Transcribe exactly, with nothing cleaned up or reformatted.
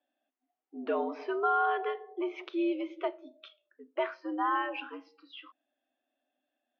Dans ce mode, l'esquive est statique. Le personnage reste sur